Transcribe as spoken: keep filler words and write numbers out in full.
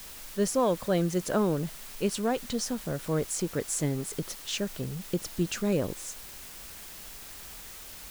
The soul claims its own, its right to suffer for its secret sins, its shirking, its betrayals.